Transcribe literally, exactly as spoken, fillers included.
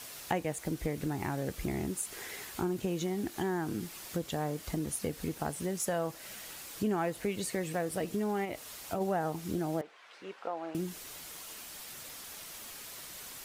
I guess, compared to my outer appearance on occasion, um, which I tend to stay pretty positive. So, you know, I was pretty discouraged, but I was like, you know what? Oh, well, you know, like, keep going.